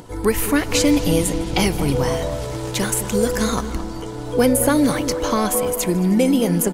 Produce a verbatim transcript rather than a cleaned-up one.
Refraction is everywhere. Just look up. When sunlight passes through millions of